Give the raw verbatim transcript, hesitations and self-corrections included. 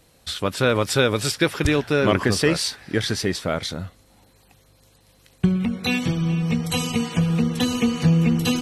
Wat se wat se wat se skrifgedeelte? Markus ses, eerste ses verse.